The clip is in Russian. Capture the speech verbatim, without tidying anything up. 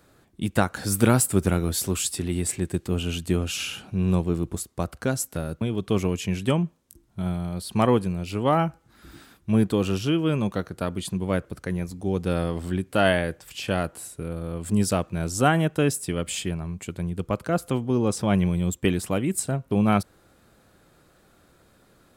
Итак, здравствуй, дорогой слушатель, если ты тоже ждешь новый выпуск подкаста. Мы его тоже очень ждем. Смородина жива, мы тоже живы, но, как это обычно бывает под конец года, влетает в чат внезапная занятость, и вообще нам что-то не до подкастов было, с Ваней мы не успели словиться. У нас